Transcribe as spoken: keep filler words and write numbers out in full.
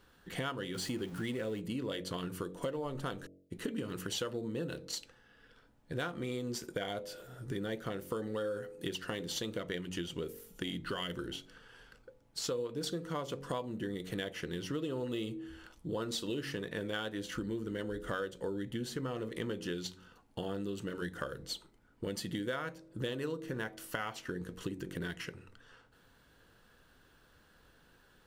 camera, you'll see the green L E D lights on for quite a long time. It could be on for several minutes. And that means that the Nikon firmware is trying to sync up images with the drivers. So this can cause a problem during a connection. There's really only one solution, and that is to remove the memory cards or reduce the amount of images on those memory cards. Once you do that, then it'll connect faster and complete the connection.